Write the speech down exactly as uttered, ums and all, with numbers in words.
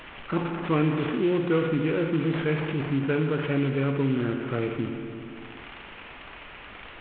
Ab zwanzig Uhr dürfen die öffentlich-rechtlichen Sender keine Werbung mehr zeigen.